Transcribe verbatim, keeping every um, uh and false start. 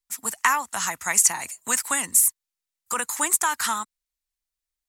without the high price tag with Quince. Go to quince dot com.